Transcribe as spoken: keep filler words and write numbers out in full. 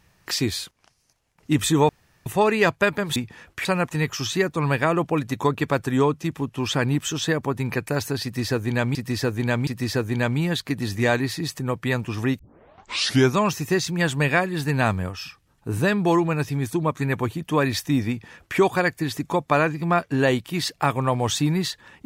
Ξής. Οι ψηφοφόροι απέπεμψη πήραν από την εξουσία τον μεγάλο πολιτικό και πατριώτη που τους ανύψωσε από την κατάσταση της αδυναμίας, της αδυναμίας, της αδυναμίας και της διάλυσης την οποία τους βρήκε σχεδόν στη θέση μιας μεγάλης δυνάμεως. Δεν μπορούμε να θυμηθούμε από την εποχή του Αριστίδη πιο χαρακτηριστικό παράδειγμα λαϊκής αγνωμοσύνης